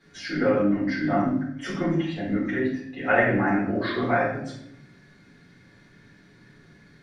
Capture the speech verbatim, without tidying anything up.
Schülerinnen und Schülern zukünftig ermöglicht, die allgemeine Hochschulreife zu